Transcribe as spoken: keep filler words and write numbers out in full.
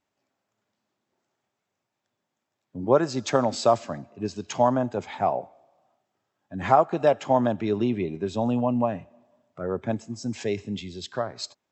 And what is eternal suffering? It is the torment of hell. And how could that torment be alleviated? There's only one way, by repentance and faith in Jesus Christ.